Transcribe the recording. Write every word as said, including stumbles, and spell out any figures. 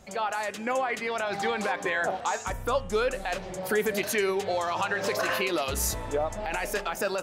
God, I had no idea what I was doing back there. I, I felt good at three fifty-two or one hundred sixty kilos. Yep. And I said, I said, let's